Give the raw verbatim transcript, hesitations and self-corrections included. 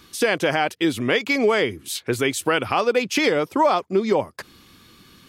Santa Hat is making waves as they spread holiday cheer throughout New York.